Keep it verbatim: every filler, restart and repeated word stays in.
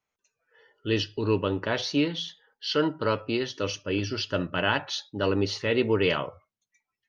Les urobangàcies són pròpies dels països temperats de l'hemisferi boreal.